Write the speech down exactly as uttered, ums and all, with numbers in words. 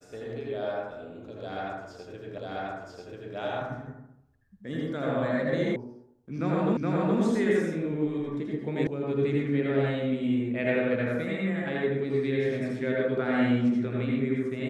sempre gata, nunca gato, você teve gato, você teve gato. Então, é que não, não, não sei assim o que, que começou quando eu teve primeiro a M era, era fêmea, aí depois veio a chance de adotar a M também veio fêmea.